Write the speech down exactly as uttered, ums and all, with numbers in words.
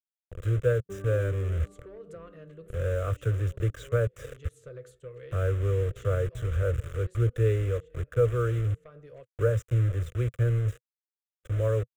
do that. Um, uh, after this big threat, I will try to have a good day of recovery, resting this weekend. Tomorrow